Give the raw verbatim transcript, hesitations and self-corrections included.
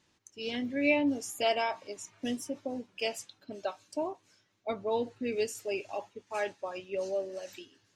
D'Andrea Noceda is principal guest conductor, a role previously occupied by Yoel Levi.